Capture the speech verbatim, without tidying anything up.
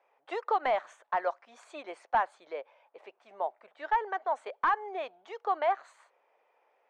du commerce, alors qu'ici l'espace il est effectivement culturel. Maintenant c'est amener du commerce